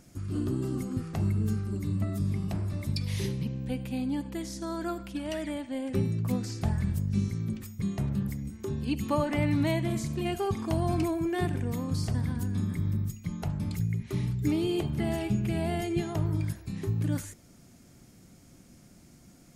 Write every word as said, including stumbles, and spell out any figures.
Mi pequeño tesoro quiere ver cosas y por él me despliego como una rosa. Mi pequeño trocito